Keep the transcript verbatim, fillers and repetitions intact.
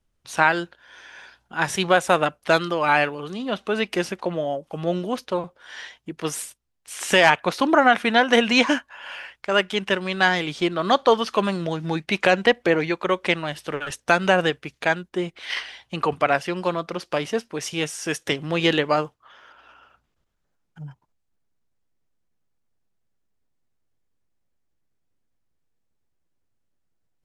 sal. Así vas adaptando a los niños, pues, de que es como, como un gusto. Y pues se acostumbran al final del día. Cada quien termina eligiendo. No todos comen muy, muy picante, pero yo creo que nuestro estándar de picante en comparación con otros países, pues sí es este muy elevado.